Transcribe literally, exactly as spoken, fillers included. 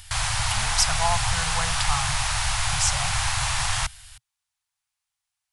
The Jews have all cleared away, Tom, he said.